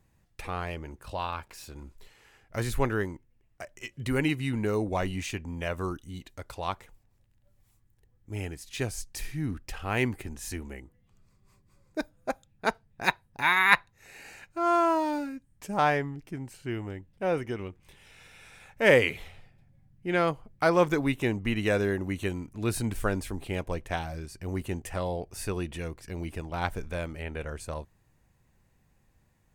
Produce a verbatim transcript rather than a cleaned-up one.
time and clocks. And I was just wondering, do any of you know why you should never eat a clock? Man, it's just too time consuming. ah, time consuming. That was a good one. Hey, you know, I love that we can be together and we can listen to friends from camp like Taz, and we can tell silly jokes and we can laugh at them and at ourselves.